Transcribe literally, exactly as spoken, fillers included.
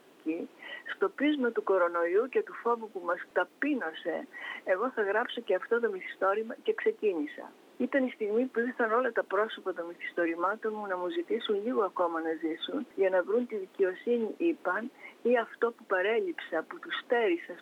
στο πείσμα του κορονοϊού και του φόβου που μας ταπείνωσε, εγώ θα γράψω και αυτό το μυθιστόρημα και ξεκίνησα. Ήταν η στιγμή που ήρθαν όλα τα πρόσωπα των μυθιστορημάτων μου να μου ζητήσουν λίγο ακόμα να ζήσουν για να βρουν τη δικαιοσύνη, είπαν, ή αυτό που παρέλειψα, που τους στέρισα